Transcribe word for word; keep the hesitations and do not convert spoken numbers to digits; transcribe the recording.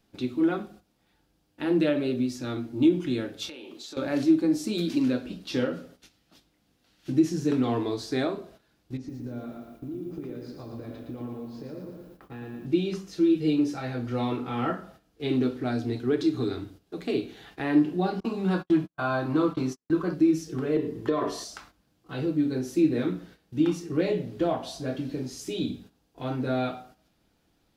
reticulum, and there may be some nuclear change. So as you can see in the picture, this is a normal cell. This is the nucleus of that normal cell, and these three things I have drawn are endoplasmic reticulum. Okay, and one thing you have to uh, notice, look at these red dots. I hope you can see them. These red dots that you can see on the